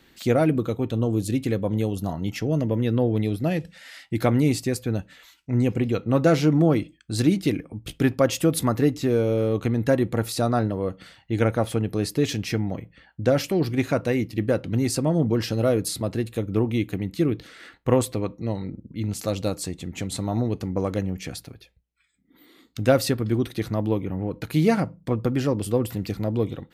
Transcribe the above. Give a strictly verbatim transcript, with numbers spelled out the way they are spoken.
Хера ли бы какой-то новый зритель обо мне узнал. Ничего он обо мне нового не узнает и ко мне, естественно, не придет. Но даже мой зритель предпочтет смотреть э, комментарий профессионального игрока в Sony PlayStation, чем мой. Да что уж греха таить, ребята, мне и самому больше нравится смотреть, как другие комментируют, просто вот, ну, и наслаждаться этим, чем самому в этом балагане участвовать. Да, все побегут к техноблогерам. Вот. Так и я побежал бы с удовольствием к техноблогерам.